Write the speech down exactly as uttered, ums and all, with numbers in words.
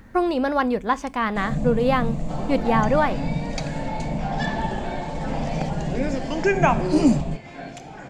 พรุ่งนี้มันวันหยุดราชการนะรู้หรือยังหยุดยาวด้วยต้องขึ้นดับ